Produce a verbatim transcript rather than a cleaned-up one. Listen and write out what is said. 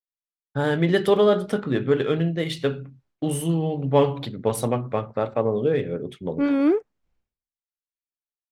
Ha, millet oralarda takılıyor. Böyle önünde işte uzun bank gibi basamak banklar falan oluyor ya, öyle oturmalık. Hı.